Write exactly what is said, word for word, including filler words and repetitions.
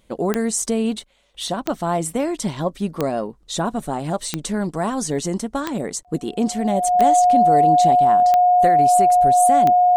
orders stage, Shopify is there to help you grow. Shopify helps you turn browsers into buyers with the internet's best converting checkout. thirty-six percent